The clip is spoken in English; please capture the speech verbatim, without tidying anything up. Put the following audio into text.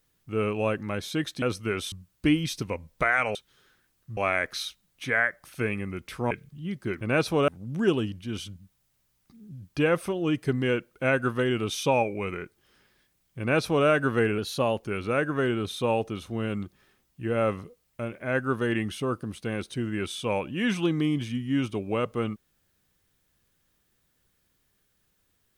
The, like, my sixty has this beast of a battle blacks jack thing in the trunk. You could, and that's what I really just definitely commit aggravated assault with it. And that's what aggravated assault is. Aggravated assault is when you have an aggravating circumstance to the assault. Usually means you used a weapon